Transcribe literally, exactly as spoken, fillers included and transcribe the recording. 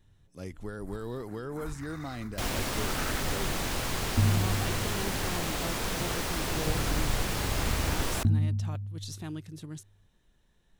Like, where, where, where, where was your mind at? Like, and I had taught, which is family consumers.